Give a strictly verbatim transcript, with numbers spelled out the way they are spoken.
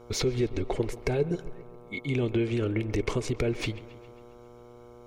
Au soviet de Kronstadt, il en devient l'une des principales figures.